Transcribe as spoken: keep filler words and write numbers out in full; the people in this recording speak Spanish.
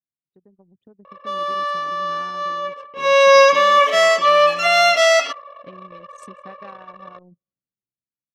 Yo tengo muchos defectos muy de los celulares, eh, cicatrices, que uno eh, se saca